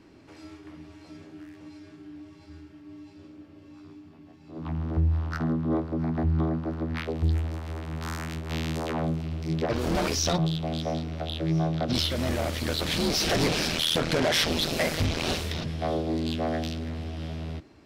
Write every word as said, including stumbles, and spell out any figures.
Adolescent, absolument traditionnel dans la philosophie, c'est-à-dire ce que la chose est.